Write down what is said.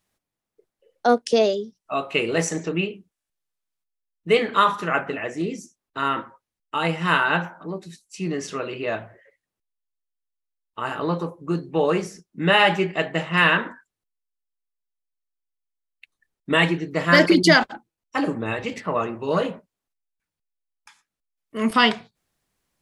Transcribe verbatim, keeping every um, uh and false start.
Okay. Okay, listen to me. Then after Abdulaziz, um, I have a lot of students really here. I have a lot of good boys. Majid Ad-Daham. Majid Ad-Daham. Teacher. Hello, Majid. How are you, boy? I'm fine.